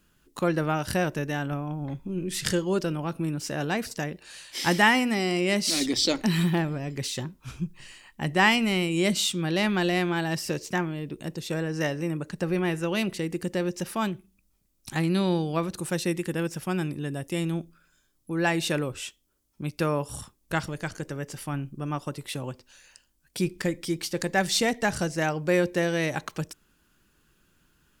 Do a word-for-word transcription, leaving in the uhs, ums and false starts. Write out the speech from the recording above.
כל דבר אחר, אתה יודע, לא שחררו אותנו רק מנושא הלייפסטייל, עדיין יש... בהגשה. בהגשה. עדיין יש מלא מלא מה לעשות. סתם, אתה שואל על זה, אז הנה, בכתבים האזוריים, כשהייתי כתבת צפון, היינו, רוב התקופה שהייתי כתבת צפון, אני, לדעתי היינו אולי שלוש, מתוך כך וכך כתבי צפון במערכות תקשורת. כי, כי כשאתה כתב שטח, אז זה הרבה יותר הקפצה.